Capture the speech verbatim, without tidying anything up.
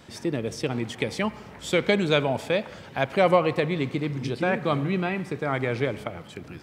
d'investir en éducation, ce que nous avons fait après avoir établi l'équilibre budgétaire okay. comme lui-même s'était engagé à le faire, M. le Président.